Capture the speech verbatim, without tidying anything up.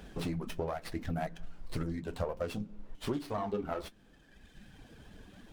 which will actually connect through the television. So each landing has